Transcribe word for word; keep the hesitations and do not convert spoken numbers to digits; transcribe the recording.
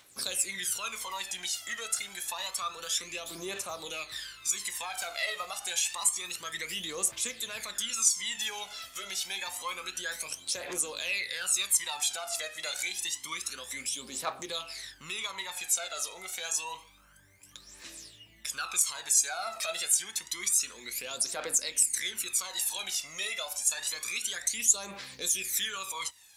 Vielleicht irgendwie Freunde von euch, die mich übertrieben gefeiert haben oder schon deabonniert haben oder sich gefragt haben, ey, wann macht der Spaß hier nicht mal wieder Videos? Schickt ihnen einfach dieses Video, würde mich mega freuen, damit die einfach checken, so, ey, er ist jetzt wieder am Start, ich werde wieder richtig durchdrehen auf YouTube. Ich habe wieder mega, mega viel Zeit, also ungefähr so knappes halbes Jahr kann ich jetzt YouTube durchziehen ungefähr. Also ich habe jetzt extrem viel Zeit, ich freue mich mega auf die Zeit, ich werde richtig aktiv sein, es wird viel auf euch